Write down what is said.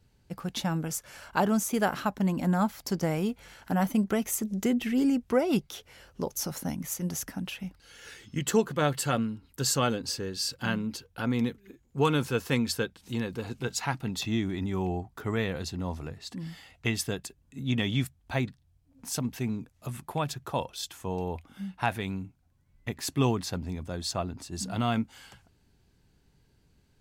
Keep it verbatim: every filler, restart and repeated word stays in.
echo chambers. I don't see that happening enough today, and I think Brexit did really break lots of things in this country. You talk about um, the silences, and I mean, it, one of the things that you know that, that's happened to you in your career as a novelist mm. is that you know you've paid something of quite a cost for mm. having explored something of those silences, mm. and I'm